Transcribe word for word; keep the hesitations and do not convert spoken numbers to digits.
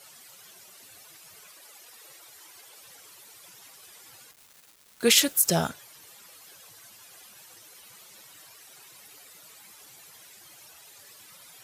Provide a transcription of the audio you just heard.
Geschützter.